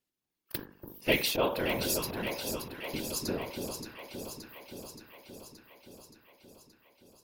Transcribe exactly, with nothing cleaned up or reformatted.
Take shelter in this tent.